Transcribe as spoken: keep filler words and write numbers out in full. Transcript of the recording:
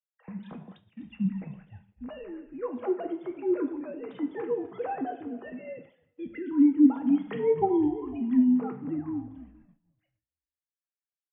용품까지 챙긴다고요. 실제로 우크라이나 전쟁에 이 드론이 좀 많이 쓰이고 있는 것 같고요.